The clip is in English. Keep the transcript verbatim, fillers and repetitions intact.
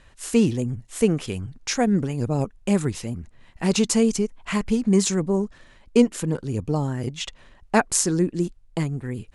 feeling, thinking, trembling about everything, agitated, happy, miserable, infinitely obliged, absolutely angry,